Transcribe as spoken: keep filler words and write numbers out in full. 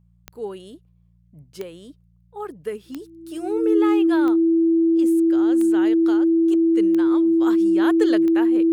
کوئی جئی اور دہی کیوں ملائے گا؟ اس کا ذائقہ کتنا واہیات لگتا ہے۔